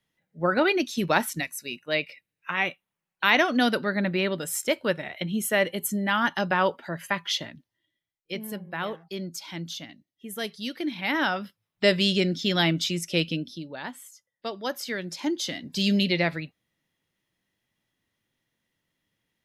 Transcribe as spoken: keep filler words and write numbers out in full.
we're going to Key West next week. Like, I, I don't know that we're going to be able to stick with it. And he said, it's not about perfection. It's mm, about yeah. intention. He's like, you can have the vegan key lime cheesecake in Key West, but what's your intention? Do you need it every